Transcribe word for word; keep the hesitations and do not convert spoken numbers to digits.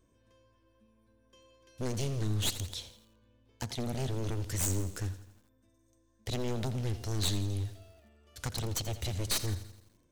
На день-наушники отрегулируй громкость звука. Прими удобное положение, в котором тебе привычно.